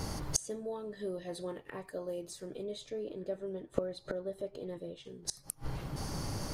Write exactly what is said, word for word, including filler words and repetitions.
Sim Wong-Hoo has won accolades from industry and government for his prolific innovations.